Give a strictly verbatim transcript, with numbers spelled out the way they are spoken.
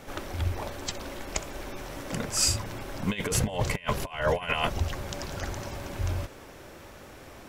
Let's make a small campfire, why not?